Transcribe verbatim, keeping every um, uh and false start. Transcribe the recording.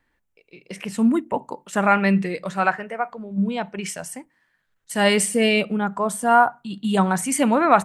eh, es que son muy pocos, o sea, realmente, o sea, la gente va como muy a prisas, ¿eh? O sea, es eh, una cosa y, y aún así se mueve bastante.